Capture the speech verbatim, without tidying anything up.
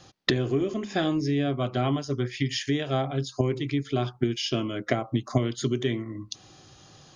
Der Röhrenfernseher war damals aber viel schwerer als heutige Flachbildschirme, gab Nicole zu bedenken.